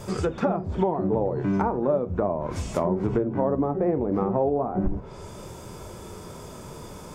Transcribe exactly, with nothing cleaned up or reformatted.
The tough, smart lawyer. I love dogs. Dogs have been part of my family my whole life.